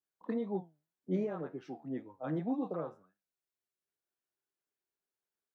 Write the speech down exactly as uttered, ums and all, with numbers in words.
книгу, и я напишу книгу. Они будут разные?